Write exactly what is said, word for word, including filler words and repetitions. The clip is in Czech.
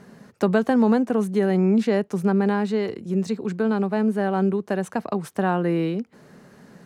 To byl ten moment rozdělení, že to znamená, že Jindřich už byl na Novém Zélandu, Tereska v Austrálii.